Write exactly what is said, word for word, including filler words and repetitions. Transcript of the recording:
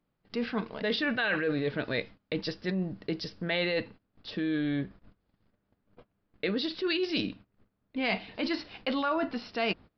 differently. They should have done it really differently. It just didn't, it just made it too, it was just too easy. Yeah, it just, it lowered the stakes.